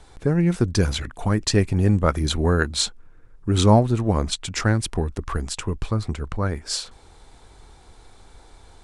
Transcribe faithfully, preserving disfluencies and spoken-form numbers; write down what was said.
Fairy of the Desert, quite taken in by these words, resolved at once to transport the prince to a pleasanter place.